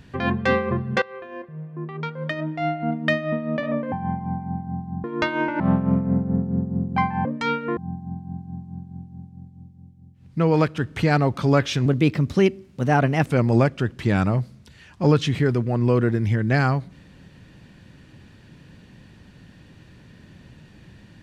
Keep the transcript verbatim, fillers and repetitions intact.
No electric piano collection would be complete without an F M electric piano. I'll let you hear the one loaded in here now.